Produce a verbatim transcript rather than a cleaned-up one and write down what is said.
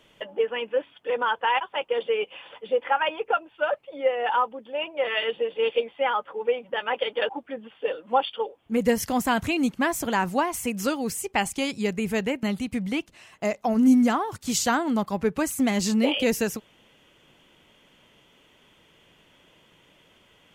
des indices supplémentaires. Fait que j'ai, j'ai travaillé comme ça, puis euh, en bout de ligne, euh, j'ai, j'ai réussi à en trouver évidemment quelque coup plus difficile, moi je trouve. Mais de se concentrer uniquement sur la voix, c'est dur aussi parce qu'il y a des vedettes dans le public, euh, on ignore qui chantent, donc on peut pas s'imaginer ben, que ce soit